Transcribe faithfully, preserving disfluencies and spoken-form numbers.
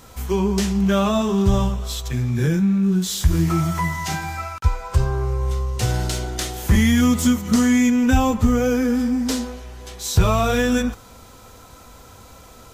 Who now lost in endless sleep. Fields of green now gray, silent